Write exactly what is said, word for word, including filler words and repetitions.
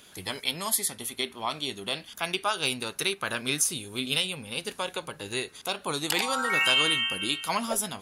இடம் என் ஓ C certificate வாங்கியதுடன் கண்டிப்பாக இந்த திரைப்படம் எல் சி யூவில் இணையும் என எதிர்பார்க்கப்பட்டது. தற்பொழுது வெளிவந்துள்ள தகவலின்படி கமல்ஹாசன்